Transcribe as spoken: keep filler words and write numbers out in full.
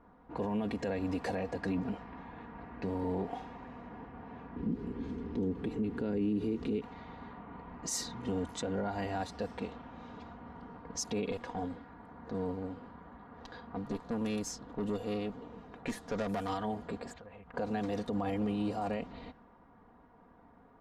Corona की तरह ही दिख रहा है तकरीबन। तो तो कहने का ये है कि जो चल रहा है आज तक के स्टे एट होम, तो अब देखता हूँ मैं इसको जो है किस तरह बना रहा हूँ कि किस तरह हिट करना है। मेरे तो माइंड में यही आ रहा है